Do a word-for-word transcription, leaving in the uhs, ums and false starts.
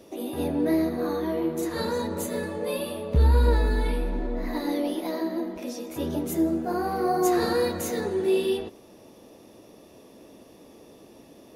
In my heart, talk to me, boy. Hurry up, cause you're taking too long. Talk to me.